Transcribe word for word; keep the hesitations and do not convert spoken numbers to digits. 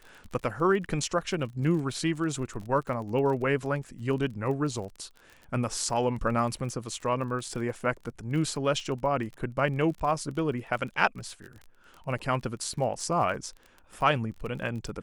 but the hurried construction of new receivers which would work on a lower wavelength yielded no results, and the solemn pronouncements of astronomers to the effect that the new celestial body could by no possibility have an atmosphere, on account of its small size, finally put an end to the